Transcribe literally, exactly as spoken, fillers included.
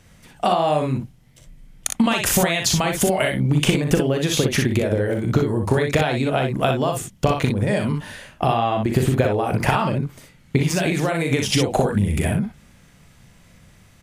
Um, Mike France, my for, we came into the legislature together. A good, great guy. You know, I, I love talking with him uh, because we've got a lot in common. He's not, he's running against Joe Courtney again.